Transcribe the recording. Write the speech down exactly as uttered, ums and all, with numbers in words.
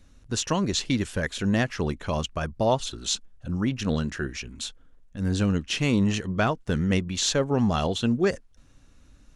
The strongest heat effects are naturally caused by bosses and regional intrusions, and the zone of change about them may be several miles in width.